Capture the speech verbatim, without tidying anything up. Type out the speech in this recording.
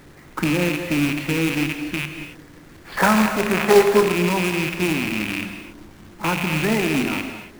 Creation credit, sancte perpetuum nomen Tuum, ad venia